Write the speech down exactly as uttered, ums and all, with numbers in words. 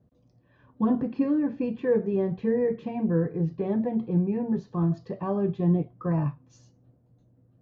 One peculiar feature of the anterior chamber is dampened immune response to allogenic grafts.